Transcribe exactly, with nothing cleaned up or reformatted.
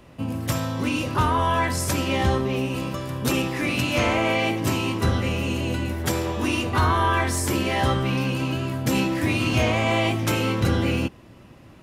We are C L B. We create, we believe. We are C L B.